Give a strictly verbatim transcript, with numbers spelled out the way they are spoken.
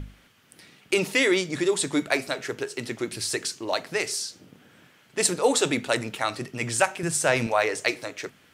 In theory, you could also group eighth note triplets into groups of six like this. This would also be played and counted in exactly the same way as eighth note triplets.